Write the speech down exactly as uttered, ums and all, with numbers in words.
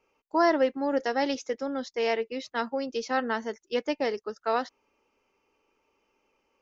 Koer võib murda väliste tunnuste järgi üsna hundi sarnaselt ja tegelikult ka vastupidi.